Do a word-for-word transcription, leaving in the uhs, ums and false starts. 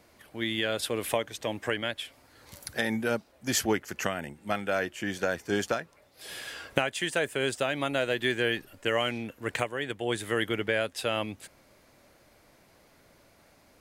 we uh, sort of focused on pre-match. And uh, this week for training, Monday, Tuesday, Thursday? No, Tuesday, Thursday. Monday they do their, their own recovery. The boys are very good about... Um,